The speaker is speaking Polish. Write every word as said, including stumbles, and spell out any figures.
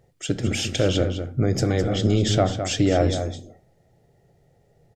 przy tym szczerze, no i co najważniejsza, przyjaźń.